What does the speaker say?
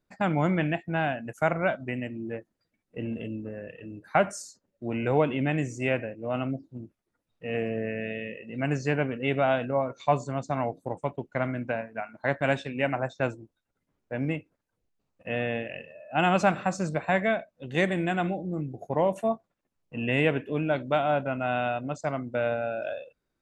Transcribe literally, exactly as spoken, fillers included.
احنا المهم ان احنا نفرق بين ال ال ال الحدس واللي هو الايمان الزياده، اللي هو انا ممكن آه الايمان الزياده بالايه بقى، اللي هو الحظ مثلا والخرافات والكلام من ده، يعني حاجات مالهاش اللي هي مالهاش لازمه، فاهمني؟ آه انا مثلا حاسس بحاجه غير ان انا مؤمن بخرافه اللي هي بتقول لك بقى ده انا مثلا ب...